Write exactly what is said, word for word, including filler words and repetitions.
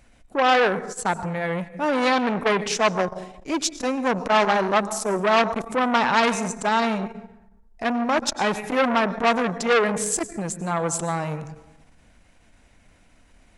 "Squire," sobbed Mary, "I am in great trouble. Each dingle bell I loved so well before my eyes is dying, and much I fear my brother dear in sickness now is lying."